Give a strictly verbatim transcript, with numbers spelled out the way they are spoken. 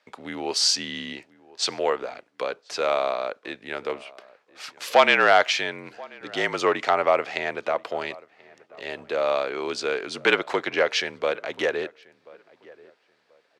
we will see some more of that. But, uh, it, you know, those f- fun interaction. The game was already kind of out of hand at that point, and uh, it was a it was a bit of a quick ejection, but I get it.